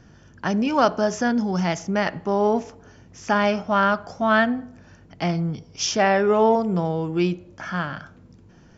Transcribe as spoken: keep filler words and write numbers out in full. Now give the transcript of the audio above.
I knew a person who has met both Sai Hua Kuan and Cheryl Noronha